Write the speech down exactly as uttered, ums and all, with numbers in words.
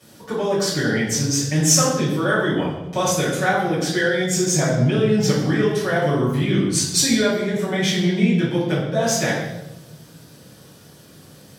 Bookable experiences and something for everyone. Plus, their travel experiences have millions of real traveler reviews, so you have the information you need to book the best act.